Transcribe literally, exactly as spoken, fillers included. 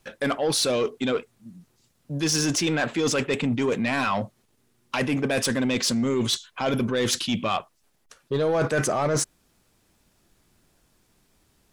and also, you know, this is a team that feels like they can do it now. I think the Mets are going to make some moves. How do the Braves keep up? You know what? That's honest.